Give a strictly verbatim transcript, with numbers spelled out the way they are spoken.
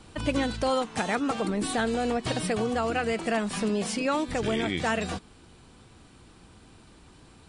Tengan todos, caramba, comenzando nuestra segunda hora de transmisión. Qué bueno sí. estar